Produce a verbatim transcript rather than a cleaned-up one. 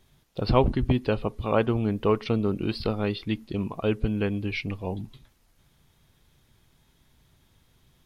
Das Hauptgebiet der Verbreitung in Deutschland und Österreich liegt im alpenländischen Raum.